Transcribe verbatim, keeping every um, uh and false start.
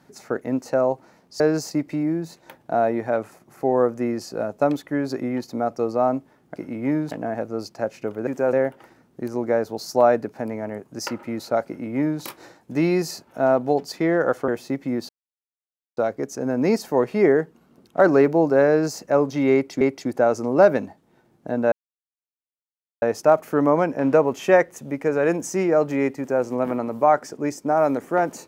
It's for Intel C P Us. Uh, you have four of these uh, thumb screws that you use to mount those on. Get you use. Right now I have those attached over there. These little guys will slide depending on your, the C P U socket you use. These uh, bolts here are for C P U sockets, and then these four here are labeled as L G A two thousand eleven. And uh, I stopped for a moment and double checked because I didn't see L G A two thousand eleven on the box, at least not on the front.